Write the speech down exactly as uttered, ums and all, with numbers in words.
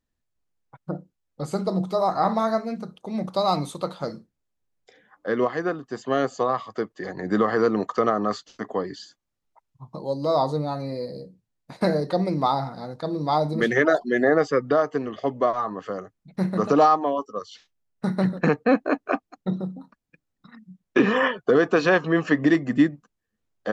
بس انت مقتنع، اهم حاجه ان انت تكون مقتنع ان صوتك حلو. الوحيدة اللي بتسمعي الصراحة خطيبتي، يعني دي الوحيدة اللي مقتنعة إنها صوتي كويس. والله العظيم يعني. كمل معاها، يعني كمل معاها، دي مش من هنا من هنا صدقت إن الحب أعمى فعلا. ده طلع أعمى وأطرش. طب أنت شايف مين في الجيل الجديد